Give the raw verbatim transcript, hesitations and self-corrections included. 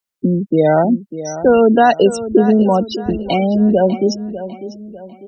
Yeah. So that is pretty much the end of this